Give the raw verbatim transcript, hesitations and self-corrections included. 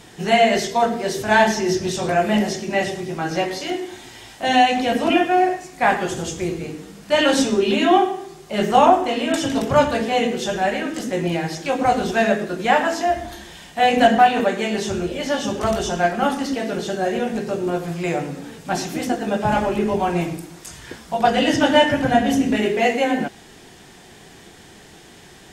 ιδέες, σκόρπιες φράσεις, μισογραμμένες σκηνές που είχε μαζέψει ε, και δούλευε κάτω στο σπίτι. Τέλος Ιουλίου, εδώ τελείωσε το πρώτο χέρι του σεναρίου της ταινίας. Και ο πρώτος βέβαια που το διάβασε ε, ήταν πάλι ο Βαγγέλης ο Λουκίζας, ο πρώτος αναγνώστης και των σεναρίων και των βιβλίων. Μας υφίσταται με πάρα πολύ υπομονή. Ο Παντελής μετά έπρεπε να μπει στην περιπέτεια.